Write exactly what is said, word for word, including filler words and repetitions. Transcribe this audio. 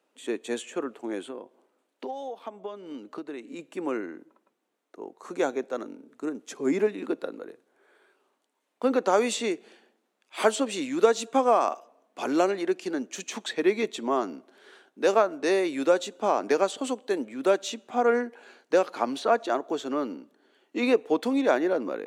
제스처를 통해서 또 한 번 그들의 입김을 또 크게 하겠다는 그런 저의를 읽었단 말이에요. 그러니까 다윗이 할 수 없이 유다 지파가 반란을 일으키는 주축 세력이었지만 내가 내 유다 지파, 내가 소속된 유다 지파를 내가 감싸지 않고서는 이게 보통 일이 아니란 말이에요.